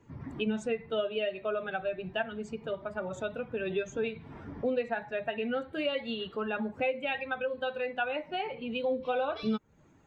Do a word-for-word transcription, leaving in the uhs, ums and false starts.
y no sé todavía de qué color me la voy a pintar, no sé si esto os pasa a vosotros, pero yo soy un desastre. Hasta que no estoy allí con la mujer ya que me ha preguntado treinta veces y digo un color, no.